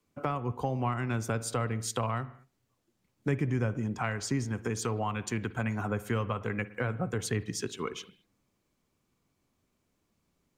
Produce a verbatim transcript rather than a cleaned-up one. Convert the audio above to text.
out with Cole Martin as that starting star. They could do that the entire season if they so wanted to, depending on how they feel about their about their safety situation.